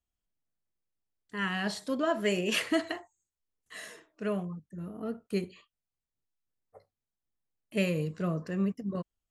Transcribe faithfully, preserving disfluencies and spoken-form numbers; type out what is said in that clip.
Ah, acho tudo a ver. Pronto, ok. É, pronto, é muito bom.